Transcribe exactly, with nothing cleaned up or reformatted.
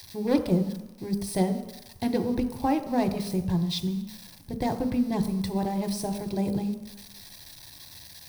Wicked, Ruth said, and it will be quite right if they punish me, but that would be nothing to what I have suffered lately.